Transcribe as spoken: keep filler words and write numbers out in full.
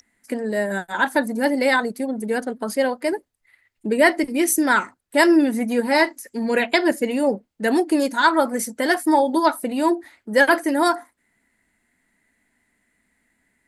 ال- عارفة الفيديوهات اللي هي على اليوتيوب، الفيديوهات القصيرة وكده. بجد بيسمع كم فيديوهات مرعبة في اليوم، ده ممكن يتعرض ل ستة آلاف موضوع في اليوم، لدرجة ان هو